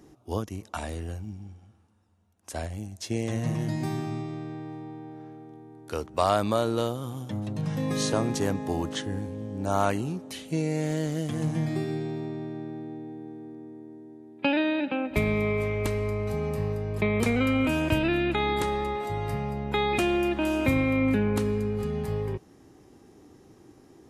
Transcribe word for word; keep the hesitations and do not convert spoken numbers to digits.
我的爱人再见 Goodbye my love 相见不知哪一天